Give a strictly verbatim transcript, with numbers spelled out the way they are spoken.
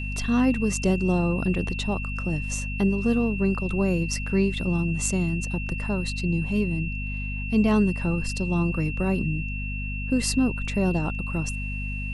Tide was dead low under the chalk cliffs, and the little wrinkled waves grieved along the sands up the coast to New Haven, and down the coast along Great Brighton, whose smoke trailed out across